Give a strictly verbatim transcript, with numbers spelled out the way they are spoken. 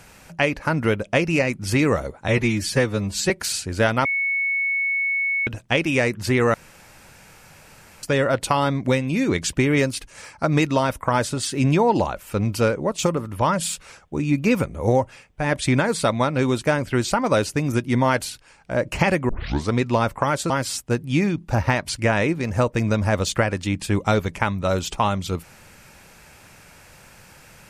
eight hundred, eighty-eight zero, eighty-seven six is our number. eighty-eight zero. Is there a time when you experienced a midlife crisis in your life, and uh, what sort of advice were you given? Or perhaps you know someone who was going through some of those things that you might uh, categorize as a midlife crisis that you perhaps gave in helping them have a strategy to overcome those times of